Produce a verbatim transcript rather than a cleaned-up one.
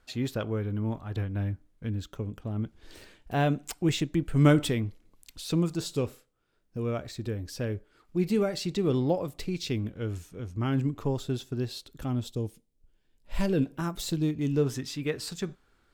to use that word anymore, I don't know, in this current climate. Um, we should be promoting some of the stuff that we're actually doing. So we do actually do a lot of teaching of, of management courses for this kind of stuff. Helen absolutely loves it. She gets such a